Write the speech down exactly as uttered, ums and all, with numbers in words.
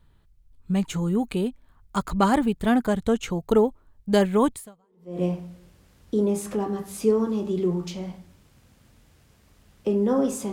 મેં જોયું કે અખબાર વિતરણ કરતો છોકરો દરરોજ સવારે in esclamazione di luce e noi